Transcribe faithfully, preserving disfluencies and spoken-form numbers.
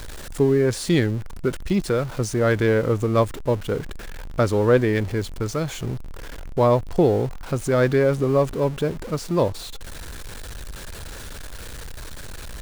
For we assume that Peter has the idea of the loved object as already in his possession, while Paul has the idea of the loved object as lost.